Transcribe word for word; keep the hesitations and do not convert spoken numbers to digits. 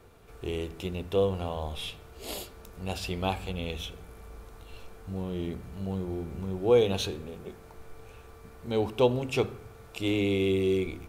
eh, tiene todas unos, unas imágenes muy, muy, muy buenas. Me gustó mucho que